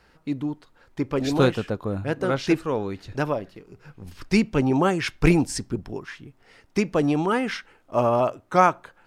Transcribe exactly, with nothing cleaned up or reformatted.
идут. Ты понимаешь? Что это такое? Это расшифровывайте. Ты, давайте. Ты понимаешь принципы Божьи. Ты понимаешь, э, как